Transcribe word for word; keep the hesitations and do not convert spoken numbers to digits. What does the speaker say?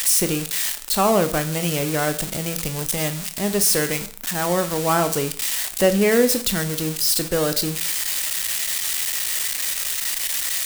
city, taller by many a yard than anything within, and asserting, however wildly, that here is eternity, stability,